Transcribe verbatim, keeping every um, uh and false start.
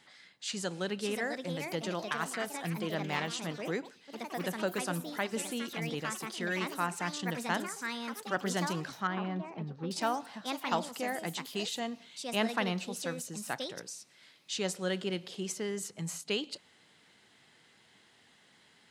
She's a litigator, She's a litigator in the Digital, digital Assets and Data, data Management, Management Group with a focus, with a focus on privacy, on privacy and data security class action defense, representing clients in retail, healthcare, education, and financial services sectors. She has litigated cases in state